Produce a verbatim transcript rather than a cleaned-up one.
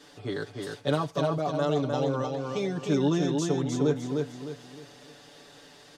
here, here. And I've thought about mounting the mower up here to the lid, so when you lift, lift, lift.